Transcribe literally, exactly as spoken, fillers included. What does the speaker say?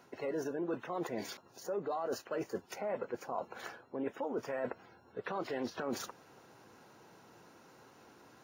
Okay, it is of inward contents. So God has placed a tab at the top. When you pull the tab, the contents don't